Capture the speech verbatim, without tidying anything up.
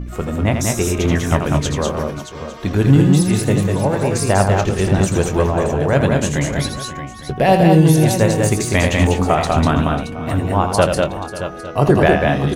for the next stage in your company's growth. The good news is that you've already established a business with reliable revenue streams. The bad news is that this expansion will cost you money, and lots of it. Other bad news